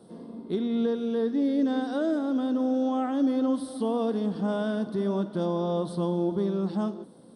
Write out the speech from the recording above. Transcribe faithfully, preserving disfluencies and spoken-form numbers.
إلا الذين آمنوا وعملوا الصالحات وتواصوا بالحق